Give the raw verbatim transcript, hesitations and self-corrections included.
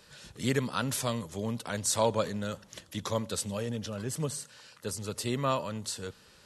Jedem Anfang wohnt ein Zauber inne. Wie kommt das Neue in den Journalismus? Das ist unser Thema und